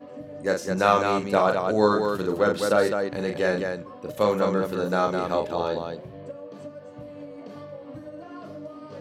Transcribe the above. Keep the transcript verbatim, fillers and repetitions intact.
Yes, NAMI dot org for the website, and again, the phone number for the NAMI helpline.